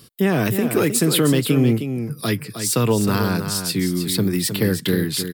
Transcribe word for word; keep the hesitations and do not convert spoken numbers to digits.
Yeah, I think yeah, like I think since like we're since making, making like, like subtle nods to some of these characters, characters